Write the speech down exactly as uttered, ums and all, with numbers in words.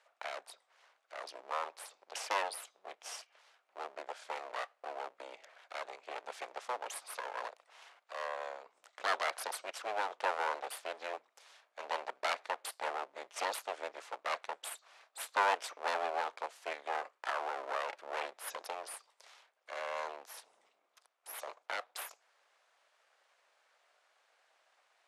as, as we want. The source, which will be the thing that we will be adding here, the thing, the focus, so on. Uh, cloud access, which we will cover on this video, and then the backups, there will be just a video for backups, storage, where we will configure our RAID settings, and some apps.